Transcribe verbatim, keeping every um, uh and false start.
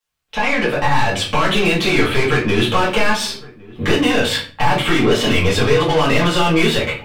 Tired of ads barging into your favorite news podcasts? Good news. Ad-free listening is available on Amazon Music.